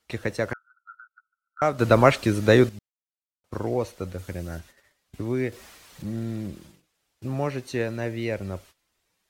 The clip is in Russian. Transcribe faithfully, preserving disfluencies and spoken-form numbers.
хотя, правда, домашки задают просто до хрена. Вы м, можете, наверное,